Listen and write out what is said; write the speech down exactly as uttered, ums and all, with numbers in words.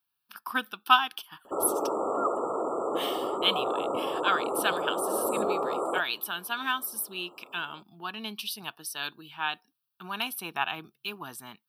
record the podcast. Anyway, all right, Summer House. This is going to be brief. All right, so in Summer House this week, um, what an interesting episode we had. And when I say that, I it wasn't